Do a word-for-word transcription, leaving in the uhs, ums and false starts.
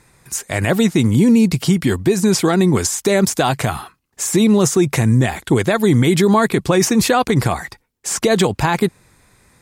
and everything you need to keep your business running with Stamps dot com. Seamlessly connect with every major marketplace and shopping cart. Schedule package